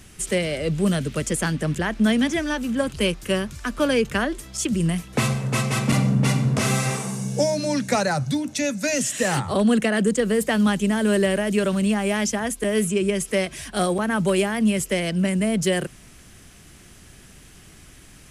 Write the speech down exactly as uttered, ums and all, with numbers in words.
Este bună după ce s-a întâmplat. Noi mergem la bibliotecă. Acolo e cald și bine. Omul care aduce vestea. Omul care aduce vestea în matinalul Radio România Iași astăzi este uh, Oana Boian, este manager